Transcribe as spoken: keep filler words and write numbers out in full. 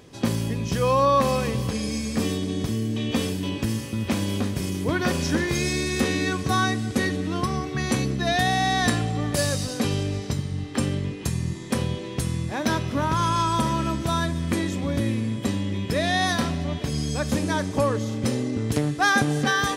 and joy and peace. Where the tree of life is blooming there forever, and a crown of life is waving there forever. Let's sing that chorus. That sound.